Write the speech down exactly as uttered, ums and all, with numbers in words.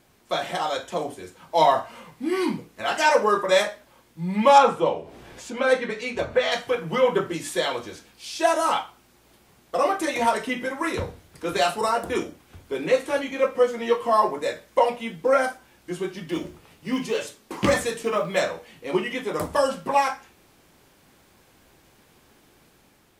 for halitosis, or, mm, and I got a word for that, muzzle. Smell like you've been eating the barefoot wildebeest sandwiches. Shut up. But I'm going to tell you how to keep it real, because that's what I do. The next time you get a person in your car with that funky breath, this is what you do. You just press it to the metal. And when you get to the first block,